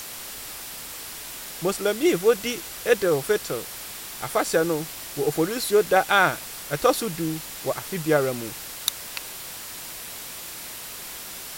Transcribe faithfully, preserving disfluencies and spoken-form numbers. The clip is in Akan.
Muslimifo di Eid Fitr afahyɛ no wɔ Oforisuo da a ɛtɔ so du wɔ afe biara mu.